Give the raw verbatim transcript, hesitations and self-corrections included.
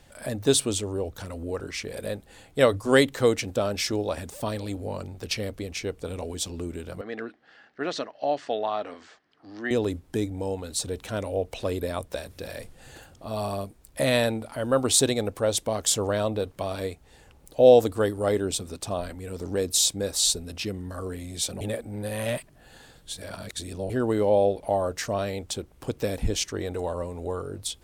And this was a real kind of watershed. And, you know, a great coach in Don Shula had finally won the championship that had always eluded him. I mean, there, there was just an awful lot of really big moments that had kind of all played out that day. Uh, and I remember sitting in the press box surrounded by all the great writers of the time, you know, the Red Smiths and the Jim Murrays and nah. So here we all are trying to put that history into our own words.